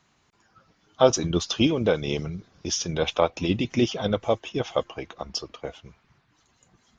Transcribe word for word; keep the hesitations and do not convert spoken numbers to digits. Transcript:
Als Industrieunternehmen ist in der Stadt lediglich eine Papierfabrik anzutreffen.